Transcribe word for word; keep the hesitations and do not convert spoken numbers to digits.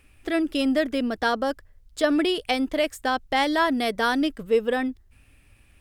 नियंत्रण केंदर दे मताबक, चमड़ी एंथ्रेक्स दा पैह्‌ला नैदानिक विवरण